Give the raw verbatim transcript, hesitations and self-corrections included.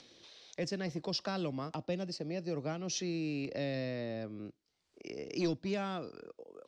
έτσι ένα ηθικό σκάλωμα απέναντι σε μια διοργάνωση ε, η οποία